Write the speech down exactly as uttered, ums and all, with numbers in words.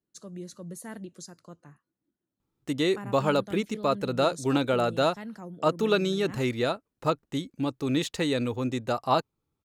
bioskop besar di pusat kota. ಗೆ ಬಹಳ ಪ್ರೀತಿಪಾತ್ರದ ಗುಣಗಳಾದ ಅತುಲನೀಯ ಧೈರ್ಯ, ಭಕ್ತಿ ಮತ್ತು ನಿಷ್ಠೆಯನ್ನು ಹೊಂದಿದ್ದ ಆ